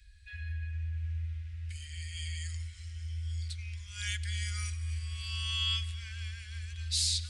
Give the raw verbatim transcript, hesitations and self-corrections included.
Behold, my beloved Son.